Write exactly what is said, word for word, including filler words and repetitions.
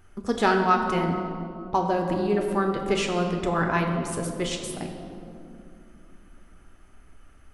Uncle John walked in, although the uniformed official at the door eyed him suspiciously.